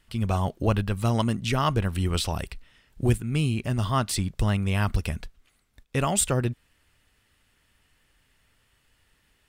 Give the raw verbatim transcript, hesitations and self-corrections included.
talking about what a development job interview is like, with me in the hot seat playing the applicant. It all started